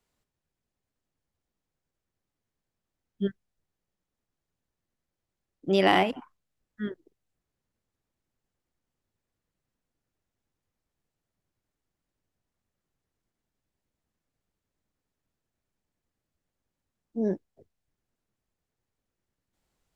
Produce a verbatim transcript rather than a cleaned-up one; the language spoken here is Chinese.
嗯，你来。嗯，嗯，